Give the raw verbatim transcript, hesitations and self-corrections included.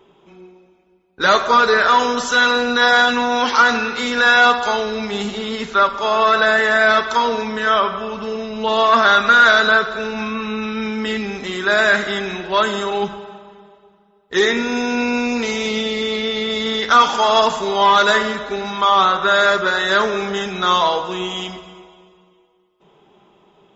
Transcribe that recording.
لقد أرسلنا نوحا إلى قومه فقال يا قوم اعبدوا الله ما لكم من إله غيره إني أخاف عليكم عذاب يوم عظيم